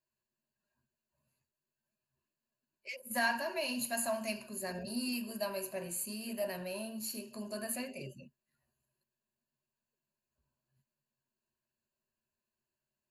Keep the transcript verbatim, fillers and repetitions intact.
Exatamente, passar um tempo com os amigos, dar uma esparecida na mente, com toda certeza.